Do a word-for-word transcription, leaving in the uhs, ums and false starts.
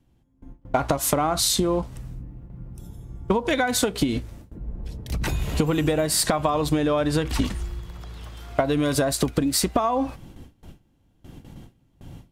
Catafrácio. Eu vou pegar isso aqui. Que eu vou liberar esses cavalos melhores aqui. Cadê meu exército principal?